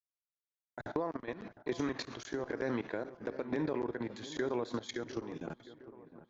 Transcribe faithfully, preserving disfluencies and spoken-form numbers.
Actualment és una institució acadèmica dependent de l'Organització de les Nacions Unides.